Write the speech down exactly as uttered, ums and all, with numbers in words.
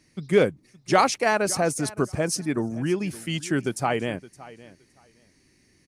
good. Josh Gattis has this propensity to really feature the tight end.